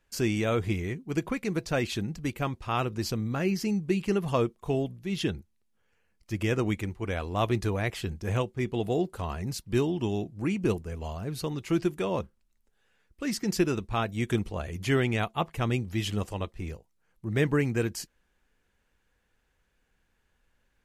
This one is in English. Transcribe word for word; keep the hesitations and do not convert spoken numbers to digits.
C E O here with a quick invitation to become part of this amazing beacon of hope called Vision. Together we can put our love into action to help people of all kinds build or rebuild their lives on the truth of God. Please consider the part you can play during our upcoming Visionathon appeal, remembering that it's